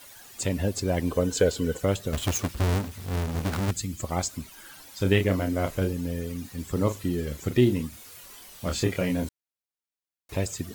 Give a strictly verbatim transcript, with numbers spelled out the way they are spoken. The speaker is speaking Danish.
tage en halv tallerken grøntsager som det første, og så supplere øh, med de andre ting for resten. Så lægger man i hvert fald en, en, en fornuftig øh, fordeling, og sikrer en plads til